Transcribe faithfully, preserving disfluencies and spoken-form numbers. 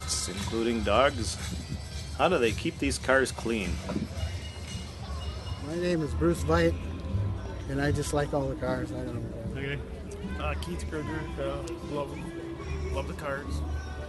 including dogs. How do they keep these cars clean? My name is Bruce Veit, and I just like all the cars. I don't know. Okay. Uh, Keith Kruger, uh, love, love the cars.